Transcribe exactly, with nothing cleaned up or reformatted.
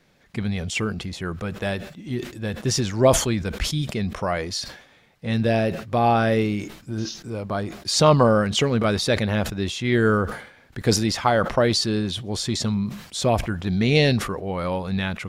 given the uncertainties here, but that that this is roughly the peak in price, and that by the, by summer and certainly by the second half of this year, because of these higher prices, we'll see some softer demand for oil and natural